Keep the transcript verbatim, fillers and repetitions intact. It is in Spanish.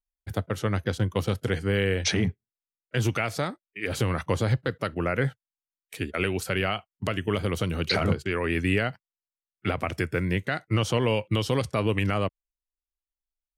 estas personas que hacen cosas tres D sí. en su casa y hacen unas cosas espectaculares que ya le gustaría películas de los años ochenta. Claro. Es decir, hoy día la parte técnica no solo, no solo está dominada